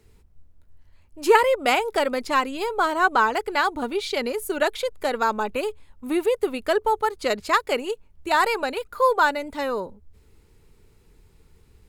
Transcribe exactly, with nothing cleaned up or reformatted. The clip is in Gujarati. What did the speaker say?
જ્યારે બેંક કર્મચારીએ મારા બાળકના ભવિષ્યને સુરક્ષિત કરવા માટે વિવિધ વિકલ્પો પર ચર્ચા કરી ત્યારે મને ખૂબ આનંદ થયો.